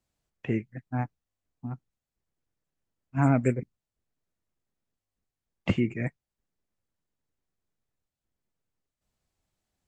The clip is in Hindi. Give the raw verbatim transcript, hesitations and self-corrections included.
ठीक है। हाँ हाँ। हाँ बिल्कुल। ठीक है।